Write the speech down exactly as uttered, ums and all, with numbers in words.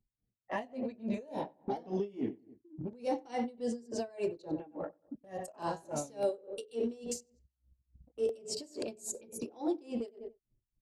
I think we can do that. I believe. We got five new businesses already that jumped on board. That's awesome. Uh, so it, it makes it, it's just it's it's the only day that